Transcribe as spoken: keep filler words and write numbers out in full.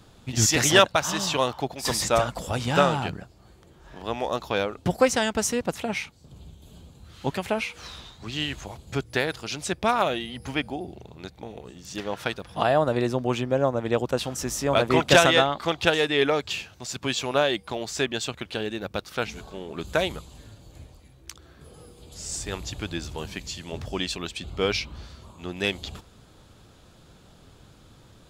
Il s'est rien passé oh, sur un cocon ça, comme ça. C'est incroyable. Dingue. Vraiment incroyable. Pourquoi il s'est rien passé? Pas de flash? Aucun flash? Oui, peut-être, je ne sais pas, il pouvait go, honnêtement, il y avait un fight à prendre. Ouais, on avait les ombres jumelles, on avait les rotations de C C, on bah, avait Cassandra. Quand le Cariadé est lock dans cette position-là, et quand on sait bien sûr que le Cariadé n'a pas de flash vu qu'on le time, c'est un petit peu décevant, effectivement. Broly sur le split push, No Name qui...